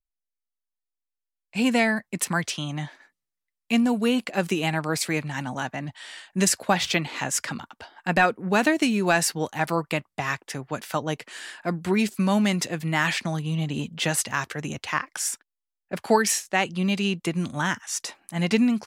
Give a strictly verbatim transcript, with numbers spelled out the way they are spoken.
Hey there, it's Martine. In the wake of the anniversary of nine eleven, this question has come up about whether the U S will ever get back to what felt like a brief moment of national unity just after the attacks. Of course, that unity didn't last, and it didn't include